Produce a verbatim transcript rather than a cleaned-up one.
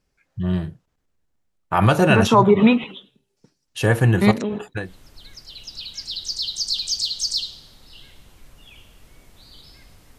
امم عامة انا بس هو شايف بيرميك. شايف ان الفترة م- الأخيرة دي